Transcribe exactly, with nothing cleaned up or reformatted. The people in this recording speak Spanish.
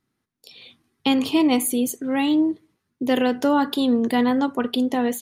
En Genesis, Reigns derrotó a Kim, ganando por quinta vez.